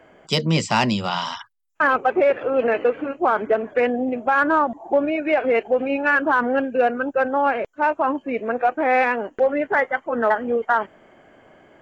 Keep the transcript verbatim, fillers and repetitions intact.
เจ็ดเมษายนนี่ว่าประเทศอื่นน่ะก็คือความจำเป็นบ้านเฮาบ่มีเวียกเฮ็ดบ่มีงานทำเงินเดือนมันก็น้อยค่าครองชีพมันก็แพงบ่มีไผจักคนหรอกอยู่ต่าง